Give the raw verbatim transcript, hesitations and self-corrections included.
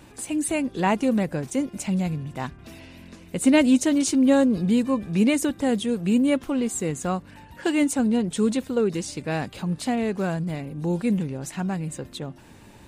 생생 라디오 매거진 장량입니다. 지난 이천이십 년 미국 미네소타주 미니애폴리스에서 흑인 청년 조지 플로이드 씨가 경찰관의 목이 눌려 사망했었죠.